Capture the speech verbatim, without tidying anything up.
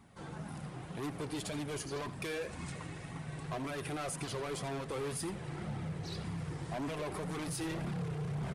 এই প্রতিষ্ঠা দিবস উপলক্ষে আমরা এখানে আজকে সবাই সমবেত হয়েছি। আমরা লক্ষ্য করেছি